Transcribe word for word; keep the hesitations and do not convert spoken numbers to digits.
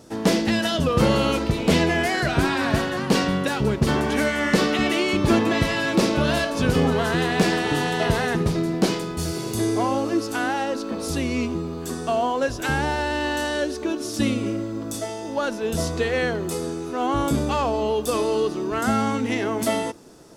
And a look in her eye that would turn any good man's blood to wine. All his eyes could see, all his eyes could see was his stare from all those around him.